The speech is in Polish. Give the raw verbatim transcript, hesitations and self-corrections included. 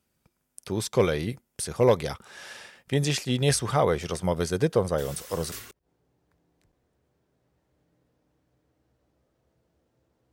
Tu z kolei psychologia. Więc jeśli nie słuchałeś rozmowy z Edytą Zając o roz...